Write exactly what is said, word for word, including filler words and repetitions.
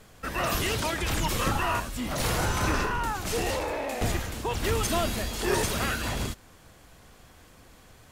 Contact!